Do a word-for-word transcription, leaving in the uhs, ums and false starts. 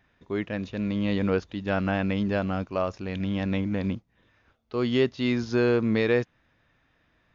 کوئی ٹینشن نہیں ہے یونیورسٹی جانا ہے نہیں جانا، کلاس لینی ہے نہیں لینی. تو یہ چیز میرے